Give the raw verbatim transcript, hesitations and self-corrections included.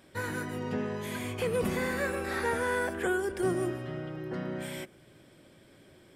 힘든 하루도